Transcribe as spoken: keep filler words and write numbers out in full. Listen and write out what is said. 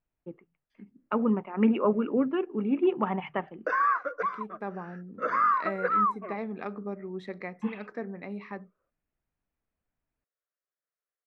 اول ما تعملي اول اوردر قولي لي وهنحتفل. اكيد طبعا. آه انتي الداعم الاكبر وشجعتيني اكتر من اي حد.